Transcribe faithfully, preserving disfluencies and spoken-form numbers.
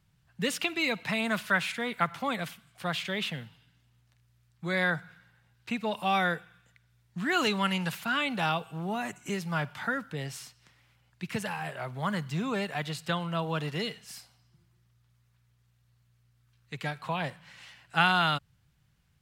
This can be a pain of frustration, a point of frustration where people are really wanting to find out what is my purpose because I, I want to do it, I just don't know what it is. It got quiet. Uh,